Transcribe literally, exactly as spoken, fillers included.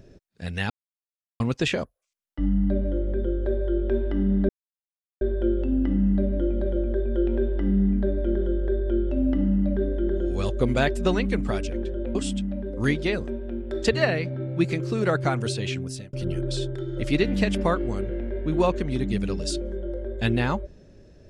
And now, on with the show. Welcome back to the Lincoln Project. Host, Reed Galen. Today, we conclude our conversation with Sam Quinones. If you didn't catch part one, we welcome you to give it a listen. And now,